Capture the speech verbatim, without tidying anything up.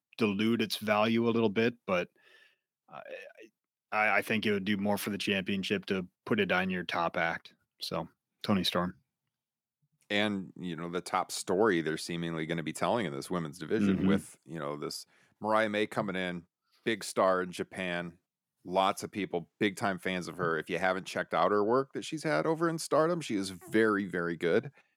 dilute its value a little bit, but I, I think it would do more for the championship to put it on your top act. So Toni Storm. And, you know, the top story they're seemingly going to be telling in this women's division mm-hmm. with, you know, this Mariah May coming in, big star in Japan, lots of people, big time fans of her. If you haven't checked out her work that she's had over in Stardom, she is very, very good.